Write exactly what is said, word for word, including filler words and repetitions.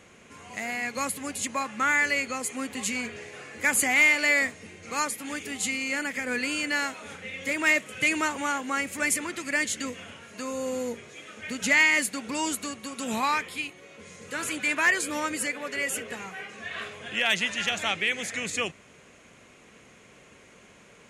É, gosto muito de Bob Marley, gosto muito de Cássia Eller, gosto muito de Ana Carolina. Tem uma, tem uma, uma, uma influência muito grande do, do, do jazz, do blues, do, do, do rock. Então, assim, tem vários nomes aí que eu poderia citar. E a gente já sabemos que o seu